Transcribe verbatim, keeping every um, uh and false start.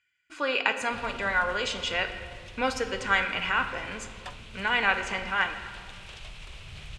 Hopefully, at some point during our relationship, most of the time it happens, nine out of ten times,